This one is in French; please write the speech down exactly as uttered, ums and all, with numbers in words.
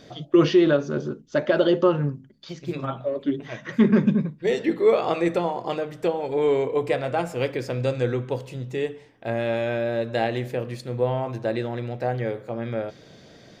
petit clocher, là, ça, ça, ça cadrait pas. Je me- Qu'est-ce qu'il me raconte, lui? Mais du coup, en étant, en habitant au, au Canada, c'est vrai que ça me donne l'opportunité euh, d'aller faire du snowboard, d'aller dans les montagnes euh, quand même. euh,